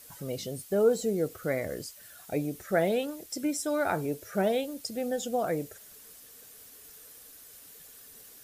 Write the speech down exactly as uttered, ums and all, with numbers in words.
affirmations. Those are your prayers. Are you praying to be sore? Are you praying to be miserable? Are you